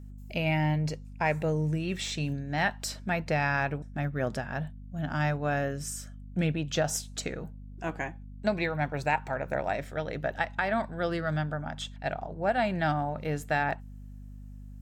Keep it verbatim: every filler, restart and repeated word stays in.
And I believe she met my dad, my real dad, when I was maybe just two. Okay. Nobody remembers that part of their life, really, but I, I don't really remember much at all. What I know is that